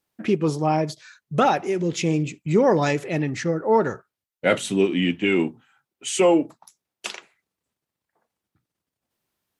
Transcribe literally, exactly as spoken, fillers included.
people's lives, but it will change your life and in short order. Absolutely, you do. So